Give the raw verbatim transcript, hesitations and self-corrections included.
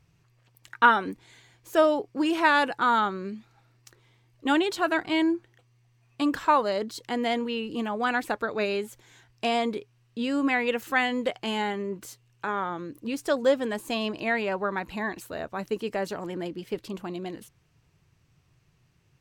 Um, so we had um, known each other in in college, and then we, you know, went our separate ways. And you married a friend, and um, you still live in the same area where my parents live. I think you guys are only maybe fifteen, twenty minutes.